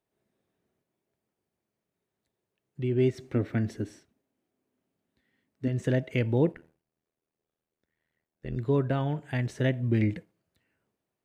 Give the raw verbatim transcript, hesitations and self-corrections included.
Device preferences. Then select About. Then go down and select Build.